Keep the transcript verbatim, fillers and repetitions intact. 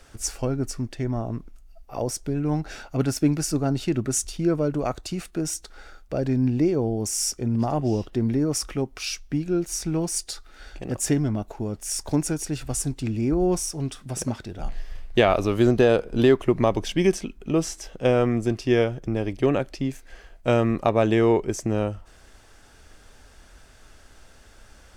Folge zum Thema Ausbildung, aber deswegen bist du gar nicht hier. Du bist hier, weil du aktiv bist bei den Leos in Marburg, dem Leos Club Spiegelslust. Genau. Erzähl mir mal kurz. Grundsätzlich, was sind die Leos und was ja. macht ihr da? Ja, also wir sind der Leo Club Marburg Spiegelslust, ähm, sind hier in der Region aktiv, ähm, aber Leo ist eine